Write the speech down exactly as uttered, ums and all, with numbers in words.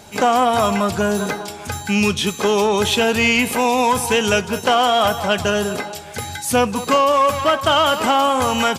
मगर मुझको शरीफों से लगता था डर, सबको पता था मैं